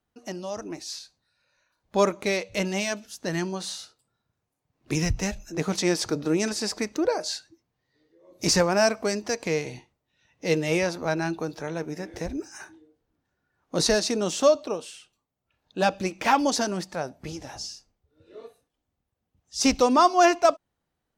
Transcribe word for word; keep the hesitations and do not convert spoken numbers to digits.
enormes, porque en ellas tenemos vida eterna. Dijo el Señor, escudriñen las Escrituras y se van a dar cuenta que en ellas van a encontrar la vida eterna. O sea, si nosotros la aplicamos a nuestras vidas, si tomamos esta